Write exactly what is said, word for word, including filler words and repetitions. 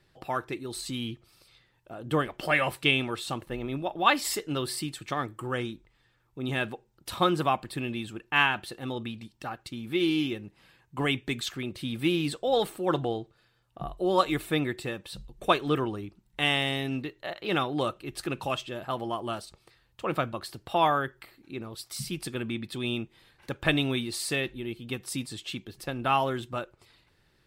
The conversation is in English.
park that you'll see uh, during a playoff game or something. I mean, wh- why sit in those seats, which aren't great, when you have tons of opportunities with apps and M L B dot T V and great big screen T Vs, all affordable, uh, all at your fingertips, quite literally. And, uh, you know, look, it's going to cost you a hell of a lot less. twenty-five bucks to park, you know, seats are going to be between, depending where you sit, you know, you can get seats as cheap as ten dollars, but